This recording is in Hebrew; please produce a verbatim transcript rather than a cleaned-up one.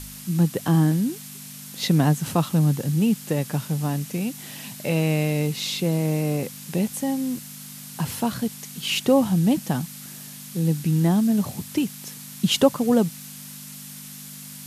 מדען, שמאז הפך למדענית, כך הבנתי, שבעצם הפך את אשתו המתה לבינה מלאכותית. אשתו קראו לה